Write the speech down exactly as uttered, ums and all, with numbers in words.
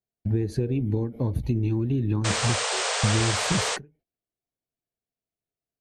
Advisory board of the newly launched Verse Script